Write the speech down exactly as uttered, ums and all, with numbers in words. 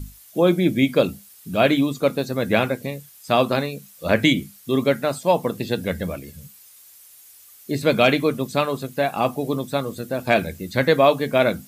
कोई भी व्हीकल गाड़ी यूज करते समय ध्यान रखें, सावधानी घटी दुर्घटना सौ प्रतिशत घटने वाली है। इसमें गाड़ी को नुकसान हो सकता है, आपको कोई नुकसान हो सकता है, ख्याल रखिए। छठे भाव के कारक